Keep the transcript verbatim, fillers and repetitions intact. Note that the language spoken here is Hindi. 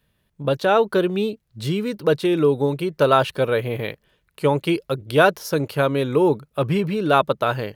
बचावकर्मी जीवित बचे लोगों की तलाश कर रहे हैं, क्योंकि अज्ञात संख्या में लोग अभी भी लापता हैं।